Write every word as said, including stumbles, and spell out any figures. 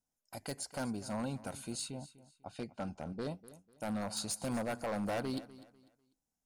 Aquests canvis en la interfície afecten també tant el sistema de calendari